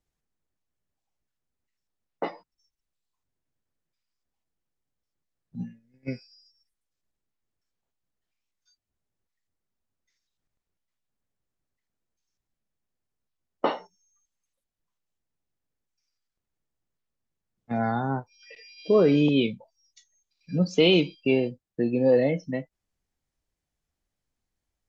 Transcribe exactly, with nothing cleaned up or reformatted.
Hum, Ah, pô, e não sei, porque sou ignorante, né?